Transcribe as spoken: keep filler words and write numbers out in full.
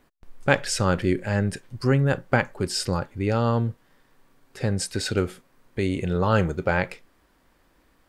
back to side view and bring that backwards slightly. The arm tends to sort of be in line with the back.